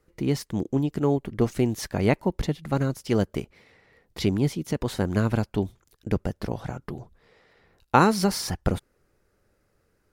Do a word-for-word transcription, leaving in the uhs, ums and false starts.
jest mu uniknout do Finska jako před dvanácti lety, tři měsíce po svém návratu do Petrohradu. A zase pro